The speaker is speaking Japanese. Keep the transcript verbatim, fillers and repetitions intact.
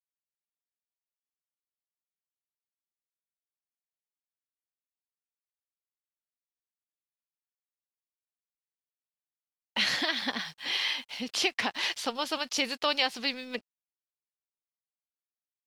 っていうか、そもそもチェズ島に遊びに